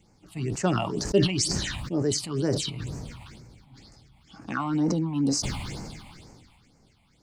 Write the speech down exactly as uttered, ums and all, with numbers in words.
for your child, at least while they still let you. Alan, I didn't mean to...